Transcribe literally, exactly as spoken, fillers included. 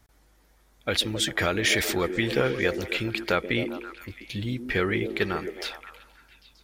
Als musikalische Vorbilder werden King Tubby und Lee Perry genannt.